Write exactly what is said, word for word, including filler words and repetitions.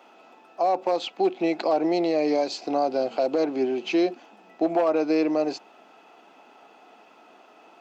APA Sputnik Armeniyaya istinaden haber verir ki, bu barədə Ermənistan